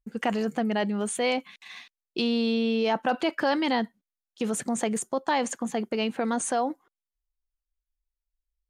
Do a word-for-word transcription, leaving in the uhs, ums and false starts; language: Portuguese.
que o cara já tá mirado em você. E a própria câmera que você consegue spotar, e você consegue pegar informação.